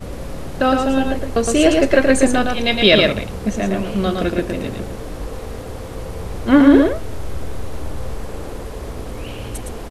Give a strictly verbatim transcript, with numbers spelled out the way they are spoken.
Todos son ricos. Sí, es que creo que ese no tiene pierde. Ese no, no creo que tiene. Uh-huh.